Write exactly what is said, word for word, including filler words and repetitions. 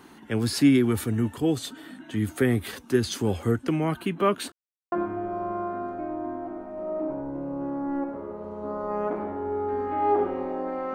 And we'll see with a new course, do you think this will hurt the Marquee Bucks?